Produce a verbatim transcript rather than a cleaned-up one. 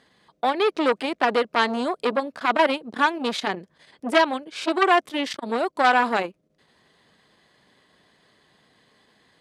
অনেক লোকে তাদের পানীয় এবং খাবারে ভাং মেশান, যেমন শিবরাত্রির সময়ও করা হয়।